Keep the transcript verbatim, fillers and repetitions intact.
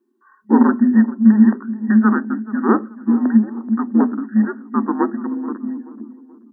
Els requisits mínims és haver gestionat un mínim de quatre files de temàtica monarquista.